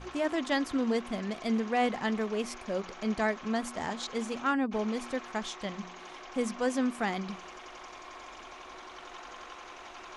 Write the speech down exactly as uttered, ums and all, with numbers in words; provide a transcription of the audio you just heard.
The other gentleman with him, in the red under-waistcoat and dark mustache, is the Honorable Mister Crushton, his bosom friend.